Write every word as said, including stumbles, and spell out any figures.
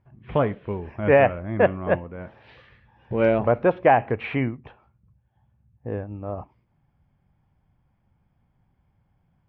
Playful. That's yeah. right. Ain't nothing wrong with that. Well, but this guy could shoot, and uh,